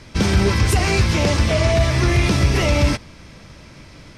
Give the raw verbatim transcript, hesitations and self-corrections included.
Taking everything.